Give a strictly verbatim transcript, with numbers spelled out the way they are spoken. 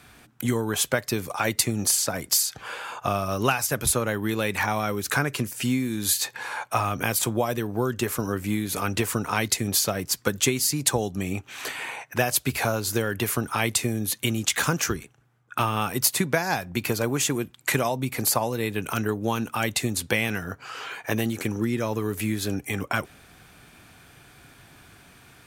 your respective iTunes sites. Uh, last episode, I relayed how I was kind of confused um, as to why there were different reviews on different iTunes sites. But J C told me that's because there are different iTunes in each country. Uh, it's too bad because I wish it would could all be consolidated under one iTunes banner, and then you can read all the reviews in, in at